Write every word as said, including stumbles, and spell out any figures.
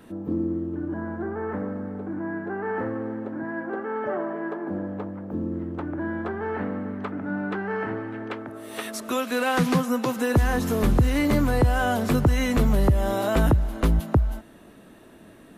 Сколько раз можно повторять, что ты не моя, что ты не моя?